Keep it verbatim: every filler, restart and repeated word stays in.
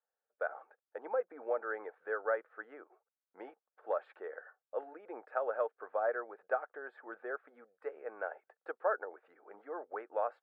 Bound. And you might be wondering if they're right for you. Meet PlushCare, a leading telehealth provider with doctors who are there for you day and night to partner with you in your weight loss